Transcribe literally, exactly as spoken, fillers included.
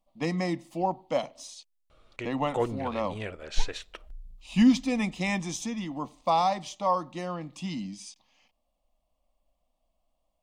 They made four bets. They went four and oh. Es esto? Houston and Kansas City were five-star guarantees.